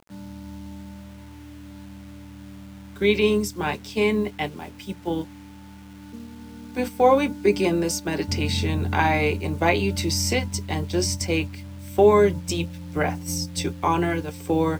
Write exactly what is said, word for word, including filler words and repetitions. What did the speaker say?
Greetings, my kin and my people. Before we begin this meditation, I invite you to sit and just take four deep breaths to honor the four